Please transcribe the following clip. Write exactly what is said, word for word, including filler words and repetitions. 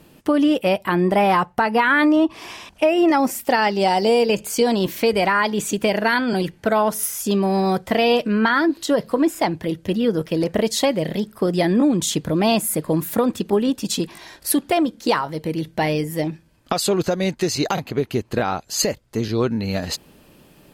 e Andrea Pagani. E in Australia le elezioni federali si terranno il prossimo tre maggio e come sempre il periodo che le precede è ricco di annunci, promesse, confronti politici su temi chiave per il paese. Assolutamente sì, anche perché tra sette giorni